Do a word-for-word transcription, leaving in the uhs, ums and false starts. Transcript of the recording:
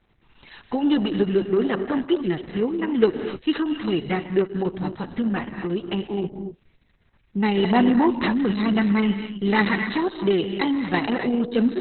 cũng như bị lực lượng đối lập công kích là thiếu năng lực khi không thể đạt được một thỏa thuận thương mại với e u. Ngày ba mươi mốt tháng mười hai năm nay là hạn chót để Anh và e u chấm dứt